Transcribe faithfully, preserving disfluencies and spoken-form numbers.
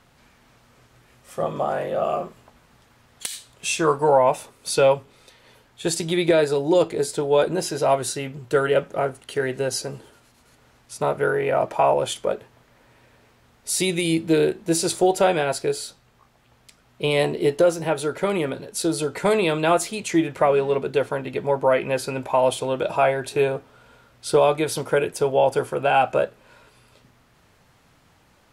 from my uh, Shure Groff. So just to give you guys a look as to what, and this is obviously dirty. I've, I've carried this and it's not very uh, polished, but see the, the this is full Timascus, and it doesn't have zirconium in it. So zirconium, now it's heat treated probably a little bit different to get more brightness and then polished a little bit higher too. So I'll give some credit to Walter for that, but